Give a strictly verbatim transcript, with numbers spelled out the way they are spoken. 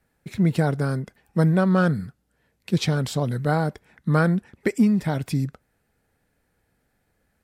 فکر می کردند و نه من که چند سال بعد من به این ترتیب